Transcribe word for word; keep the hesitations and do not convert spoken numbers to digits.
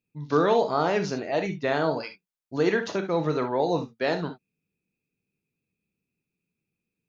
Burl Ives and Eddie Dowling later took over the role of Ben.